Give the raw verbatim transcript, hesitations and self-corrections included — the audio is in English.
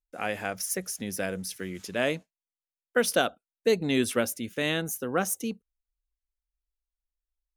I have six news items for you today. First up, big news, Rusty fans. The Rusty